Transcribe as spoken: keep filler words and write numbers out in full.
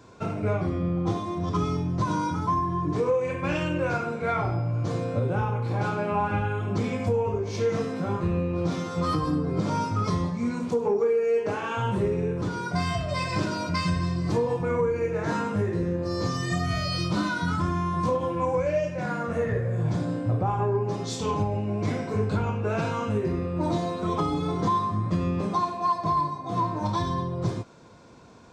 Gone. Go, your man done gone down the county line before the sheriff comes. You pull me way down here, pull me way down here, pull me way down here. About a rolling stone, you could come down here.